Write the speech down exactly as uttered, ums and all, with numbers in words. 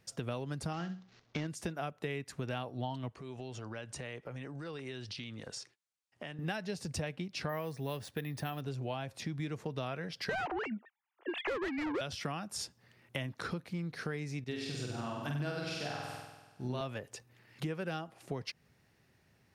development time, instant updates without long approvals or red tape. I mean, it really is genius. And not just a techie, Charles loves spending time with his wife, two beautiful daughters, restaurants, and cooking crazy dishes at home. Another chef. Love it. Give it up for